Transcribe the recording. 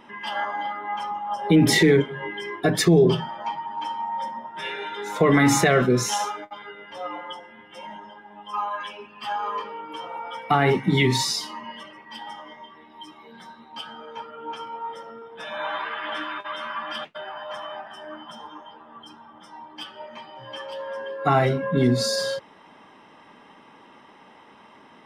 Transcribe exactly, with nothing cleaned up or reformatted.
into a tool for my service. I use. I use.